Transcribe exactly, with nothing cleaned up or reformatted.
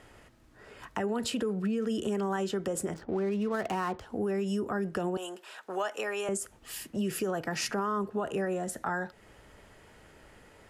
I want you to really analyze your business, where you are at, where you are going, what areas you feel like are strong, what areas are